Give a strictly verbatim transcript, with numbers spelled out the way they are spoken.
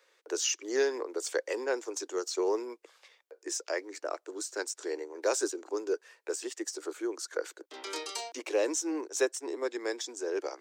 Das Spielen und das Verändern von Situationen ist eigentlich eine Art Bewusstseinstraining. Und das ist im Grunde das Wichtigste für Führungskräfte. Die Grenzen setzen immer die Menschen selber.